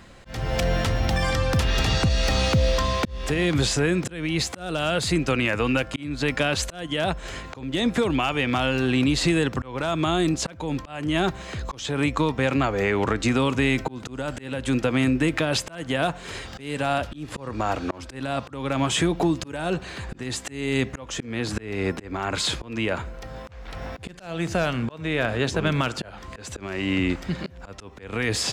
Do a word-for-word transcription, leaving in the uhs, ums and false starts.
Temps d'entrevista a la sintonia d'Onda quinze Castalla. Com ja informàvem a l'inici del programa, ens acompanya José Rico Bernabeu, regidor de Cultura de l'Ajuntament de Castalla, per a informar-nos de la programació cultural d'este pròxim mes de, de març. Bon dia. Què tal, Izan? Bon dia, ja estem bon, en marxa. Ja estem ahí a tope. Res,